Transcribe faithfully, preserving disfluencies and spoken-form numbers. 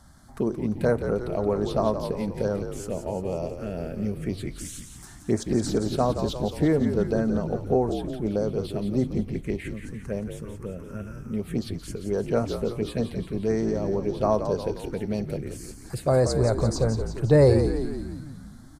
to interpret our results in terms of uh, uh, new physics. If this result is confirmed, then of course it will have some deep implications in terms of uh, uh, new physics. We are just uh, presenting today our result as experimentalists. As far as we are concerned today,